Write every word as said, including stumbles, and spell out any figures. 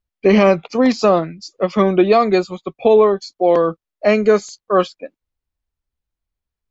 They had three sons, of whom the youngest was the polar explorer Angus Erskine.